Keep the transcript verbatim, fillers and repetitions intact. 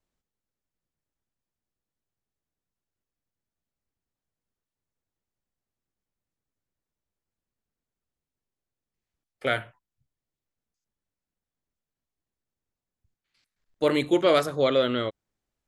Claro. Por mi culpa vas a jugarlo de nuevo.